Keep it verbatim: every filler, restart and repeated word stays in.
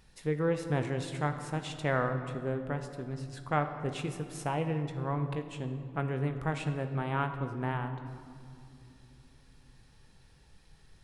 Vigorous measures struck such terror to the breast of Missus Krupp that she subsided into her own kitchen under the impression that my aunt was mad.